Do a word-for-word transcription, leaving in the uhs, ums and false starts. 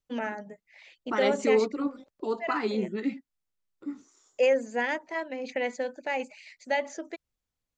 Então, Parece assim, acho que outro, outro super a país, pena. né? Exatamente, parece outro país. Cidade super